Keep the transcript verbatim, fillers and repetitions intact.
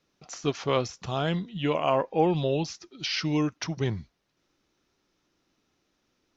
That's the first time you are almost sure to win.